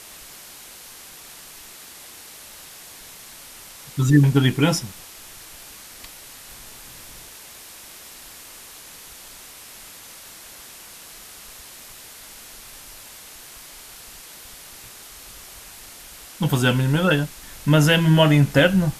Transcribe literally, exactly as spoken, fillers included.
Fazia muita diferença? Não fazia a mínima ideia. Mas é memória interna?